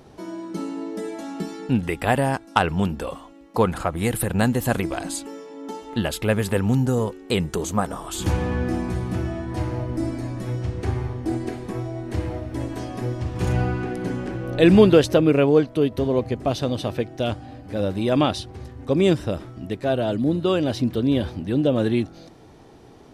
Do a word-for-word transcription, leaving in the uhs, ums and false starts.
De cara al mundo, con Javier Fernández Arribas. Las claves del mundo en tus manos. El mundo está muy revuelto y todo lo que pasa nos afecta cada día más. Comienza De cara al mundo en la sintonía de Onda Madrid